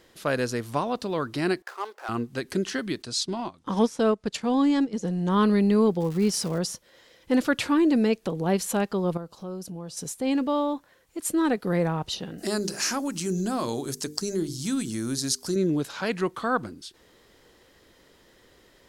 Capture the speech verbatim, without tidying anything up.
as a volatile organic compound that contribute to smog. Also, petroleum is a non-renewable resource, and if we're trying to make the life cycle of our clothes more sustainable, it's not a great option. And how would you know if the cleaner you use is cleaning with hydrocarbons?